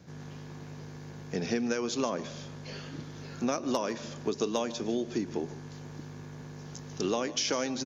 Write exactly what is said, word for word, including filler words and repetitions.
In him there was life, and that life was the light of all people. The light shines